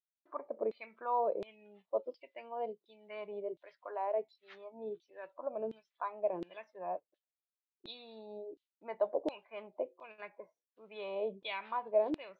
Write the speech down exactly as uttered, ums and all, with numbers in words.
porque, por ejemplo, en fotos que tengo del kinder y del preescolar aquí en mi ciudad, por lo menos no es tan grande la ciudad, y me topo con gente con la que estudié ya más grande, o